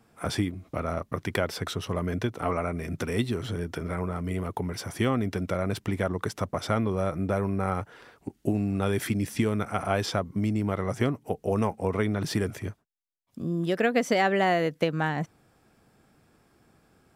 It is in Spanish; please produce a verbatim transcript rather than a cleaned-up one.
así, para practicar sexo solamente, hablarán entre ellos, eh, tendrán una mínima conversación, intentarán explicar lo que está pasando, da, dar una, una definición a, a esa mínima relación, o, o no, o reina el silencio. Yo creo que se habla de temas